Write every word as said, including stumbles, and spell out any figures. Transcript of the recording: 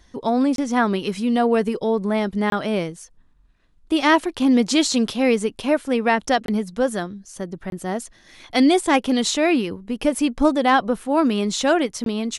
only to tell me if you know where the old lamp now is." "The African magician carries it carefully wrapped up in his bosom," said the princess, "and this I can assure you, because he pulled it out before me and showed it to me in